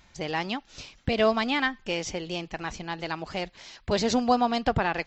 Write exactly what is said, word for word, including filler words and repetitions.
del año, pero mañana, que es el Día Internacional de la Mujer, pues es un buen momento para recordar